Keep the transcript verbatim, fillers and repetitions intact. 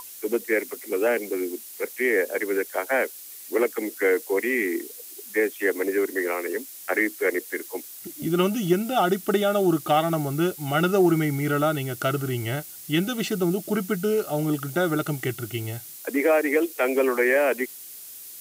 விபத்து ஏற்பட்டுள்ளதா என்பது பற்றி அறிவதற்காக விளக்கம் கோரி தேசிய மனித உரிமைகள் ஆணையம் அறிவிப்பு அனுப்பியிருக்கும். இதுல வந்து எந்த அடிப்படையான ஒரு காரணம் வந்து மனித உரிமை மீறலா நீங்க கருதுறீங்க? எந்த விஷயத்த வந்து குறிப்பிட்டு அவங்ககிட்ட விளக்கம் கேட்டிருக்கீங்க? அதிகாரிகள் தங்களுடைய அதி